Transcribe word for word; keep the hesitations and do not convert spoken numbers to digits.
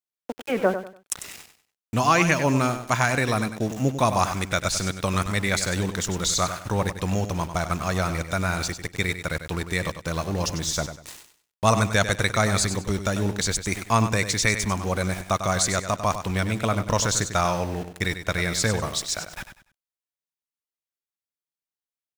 Kiitos. No aihe on vähän erilainen kuin mukava, mitä tässä nyt on mediassa ja julkisuudessa ruodittu muutaman päivän ajan, ja tänään sitten Kirittäret tuli tiedotteella ulos, missä valmentaja Petri Kajansinko pyytää julkisesti anteeksi seitsemän vuoden takaisia tapahtumia. Minkälainen prosessi tämä on ollut Kirittärien seuran sisällä?